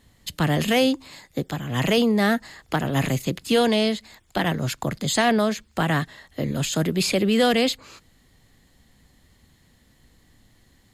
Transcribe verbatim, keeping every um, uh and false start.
para el rey, para la reina, para las recepciones, para los cortesanos, para los servidores.